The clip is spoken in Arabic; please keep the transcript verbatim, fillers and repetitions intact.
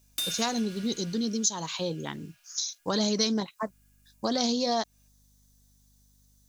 فعلًا الدنيا الدنيا دي مش على حال يعني، ولا هي دايمًا لحد ولا هي